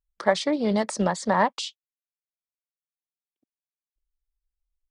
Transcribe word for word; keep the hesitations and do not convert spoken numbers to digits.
Pressure units must match.